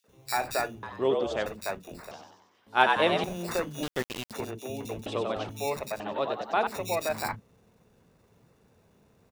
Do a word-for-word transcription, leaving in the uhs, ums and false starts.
Hashtag Road to seven Sagita. At M G Sagita, thank you so much po sa panood at pag-suporta sa